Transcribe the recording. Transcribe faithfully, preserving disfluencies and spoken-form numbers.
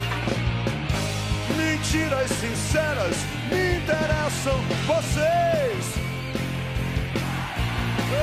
Mentiras sinceras me interessam vocês.